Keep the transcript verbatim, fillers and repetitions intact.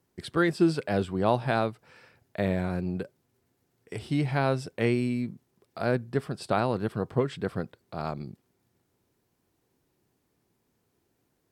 experiences, as we all have, and he has a a different style, a different approach, a different um,